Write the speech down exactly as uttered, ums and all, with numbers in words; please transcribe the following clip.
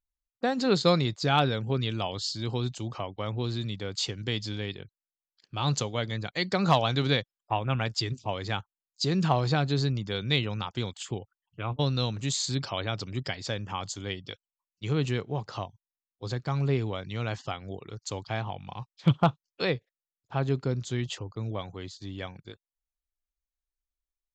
但这个时候你的家人或你的老师或是主考官或是你的前辈之类的马上走过来跟你讲，诶，刚考完对不对？好，那我们来检讨一下检讨一下就是你的内容哪边有错，然后呢我们去思考一下怎么去改善它之类的。你会不会觉得哇靠，我才刚累完你又来烦我了，走开好吗？对，它就跟追求跟挽回是一样的。